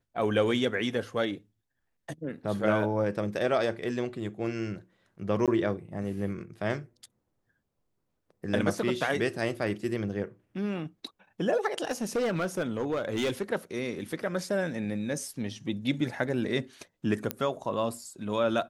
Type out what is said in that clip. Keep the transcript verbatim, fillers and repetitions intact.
اولويه بعيده شويه. طب ف لو طب انت ايه رأيك، ايه اللي ممكن يكون ضروري قوي يعني، اللي م- فاهم، اللي انا بس كنت مفيش عايز. بيت هينفع يبتدي من غيره؟ امم لا، الحاجات الاساسيه مثلا اللي هو هي الفكره في ايه، الفكره مثلا ان الناس مش بتجيب الحاجه اللي ايه، اللي تكفيها وخلاص، اللي هو لا